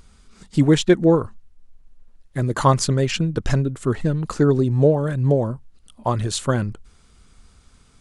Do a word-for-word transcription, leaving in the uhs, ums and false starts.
He wished it were, and the consummation depended for him clearly more and more on his friend.